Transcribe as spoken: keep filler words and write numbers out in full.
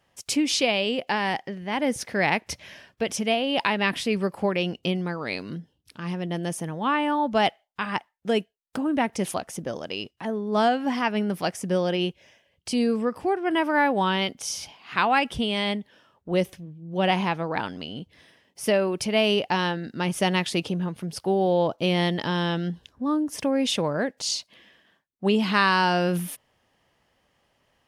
Touche, uh, that is correct. But today I'm actually recording in my room. I haven't done this in a while, but I like going back to flexibility. I love having the flexibility to record whenever I want, how I can, with what I have around me. So today, um, my son actually came home from school, and um, long story short, we have